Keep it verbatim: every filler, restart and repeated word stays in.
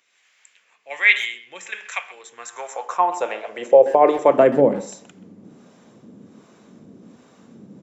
Already, Muslim couples must go for counseling before filing for divorce.